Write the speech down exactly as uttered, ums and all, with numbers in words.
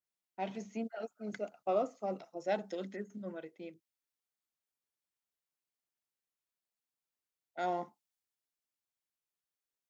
حرف السين ده أصلًا س خلاص خ خسرت قُلت اسمه مرتين. آه.